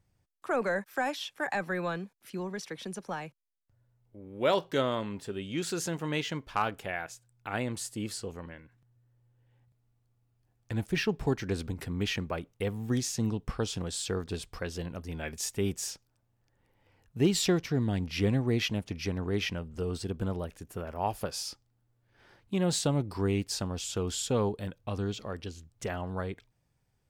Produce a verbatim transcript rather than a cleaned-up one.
Kroger, fresh for everyone. Fuel restrictions apply. Welcome to the Useless Information Podcast. I am Steve Silverman. An official portrait has been commissioned by every single person who has served as President of the United States. They serve to remind generation after generation of those that have been elected to that office. You know, some are great, some are so-so, and others are just downright